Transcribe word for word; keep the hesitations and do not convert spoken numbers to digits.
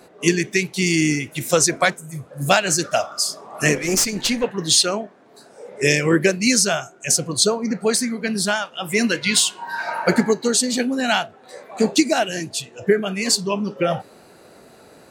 ele tem que, que fazer parte de várias etapas. Né? Ele incentiva a produção, é, organiza essa produção e depois tem que organizar a venda disso para que o produtor seja remunerado. Porque o que garante a permanência do homem no campo